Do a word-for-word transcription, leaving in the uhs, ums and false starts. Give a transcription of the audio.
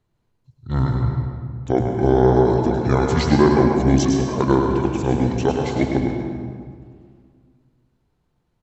إمم. طب آآ طب يعني ما فيش دولاب أو closet أو حاجة تحط فيها هدوم صح مش في أوضتك؟